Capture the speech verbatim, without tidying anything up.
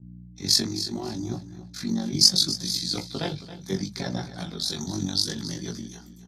Ese mismo año finaliza su tesis doctoral, dedicada a los demonios del mediodía.